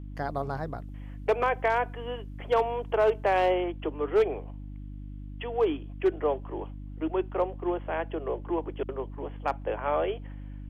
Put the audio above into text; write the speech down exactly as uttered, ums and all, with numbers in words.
ការដល់ណាហើយបាទដំណើរការគឺខ្ញុំត្រូវតែជំរុញជួយជនរងគ្រោះឬមួយក្រុមគ្រួសារជនរងគ្រោះបើជនរងគ្រោះស្លាប់ទៅហើយ